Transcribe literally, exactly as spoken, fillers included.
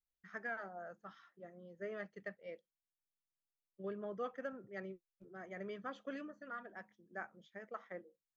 حاجة صح، يعني زي ما الكتاب قال. والموضوع كده يعني ما يعني ما ينفعش كل يوم مثلا اعمل اكل، لا مش هيطلع حلو.